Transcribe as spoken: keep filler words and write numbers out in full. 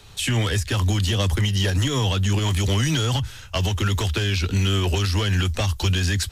Escargot d'hier après-midi à Niort a duré environ une heure avant que le cortège ne rejoigne le parc des Expos.